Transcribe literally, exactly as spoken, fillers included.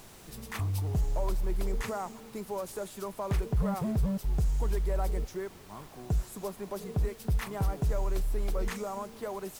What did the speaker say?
Always making me proud. Think for herself, she don't follow the crowd. Conjugate, I can trip. Super slim, but she thick. Me, I don't care what they saying, but you, I don't care what they